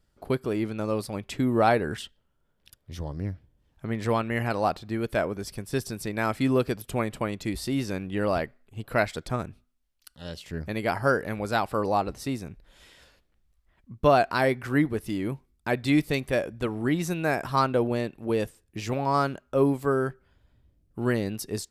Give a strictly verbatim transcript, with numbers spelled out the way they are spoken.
quickly, even though there was only two riders. Joan Mir. I mean, Joan Mir had a lot to do with that, with his consistency. Now, if you look at the twenty twenty-two season, you're like, he crashed a ton. That's true. And he got hurt and was out for a lot of the season. But I agree with you. I do think that the reason that Honda went with Joan over Rins is